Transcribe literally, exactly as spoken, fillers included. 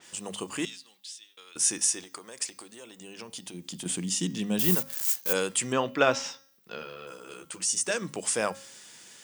une entreprise, donc c'est, euh, c'est, c'est les COMEX, les CODIR, les dirigeants qui te, qui te sollicitent, j'imagine. Euh, tu mets en place euh, tout le système pour faire